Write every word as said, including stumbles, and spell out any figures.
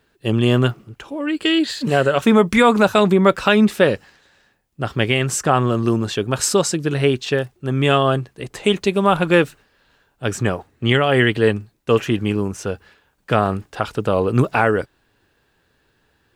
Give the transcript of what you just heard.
Imlíana Torygate nada a bhí mar beag nach an bhí mar caint fé nach me géon scanal an lúna seog meach sosig de le héite na meáin é tiltte go maith agah agus nó níor éirí glynn dul tríd mí lúnsa gan tachtadála nó ara